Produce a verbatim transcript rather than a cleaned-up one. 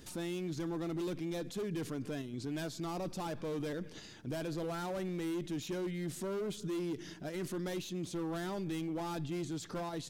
things, then we're going to be looking at two different things, and that's not a typo there. That is allowing me to show you first the uh, information surrounding why Jesus Christ